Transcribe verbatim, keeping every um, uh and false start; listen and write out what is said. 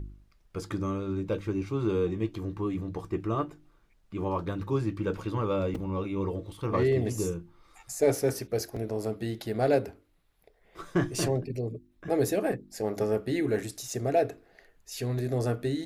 Parce que dans l'état actuel des choses, euh, les mecs ils vont, po- ils vont porter plainte, ils vont avoir gain de cause, et puis la prison, elle va, ils, vont le, ils vont le reconstruire, elle va rester Oui, mais vide. c- euh. ça, ça c'est parce qu'on est dans un pays qui est malade. Et si on était dans... Non, mais c'est vrai, c'est on est dans un pays où la justice est malade. Si on est dans un pays